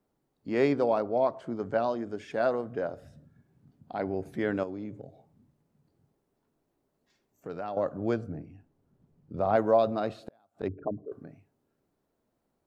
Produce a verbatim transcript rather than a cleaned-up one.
Yea, though I walk through the valley of the shadow of death, I will fear no evil. For thou art with me. Thy rod and thy staff, they comfort me.